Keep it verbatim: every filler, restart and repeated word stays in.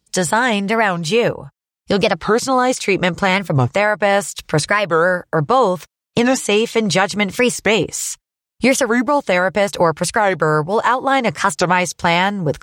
designed around you. You'll get a personalized treatment plan from a therapist, prescriber, or both in a safe and judgment-free space. Your Cerebral therapist or prescriber will outline a customized plan with